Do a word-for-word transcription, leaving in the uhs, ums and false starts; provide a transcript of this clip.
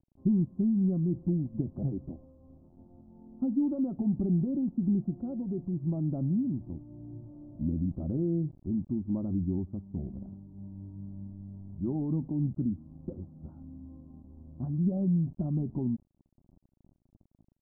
Enséñame tus decretos. Ayúdame a comprender el significado de tus mandamientos. Meditaré en tus maravillosas obras. Lloro con tristeza. Aliéntame con